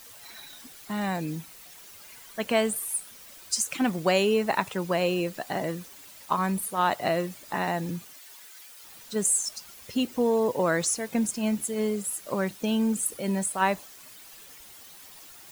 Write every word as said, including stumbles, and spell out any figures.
Um, like as just kind of wave after wave of onslaught of um, just people or circumstances or things in this life